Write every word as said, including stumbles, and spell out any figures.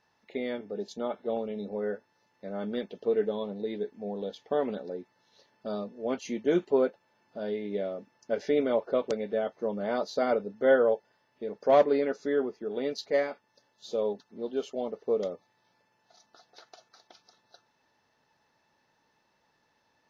can, but it's not going anywhere, and I meant to put it on and leave it more or less permanently. Uh, once you do put a, uh, a female coupling adapter on the outside of the barrel, it'll probably interfere with your lens cap, so you'll just want to put a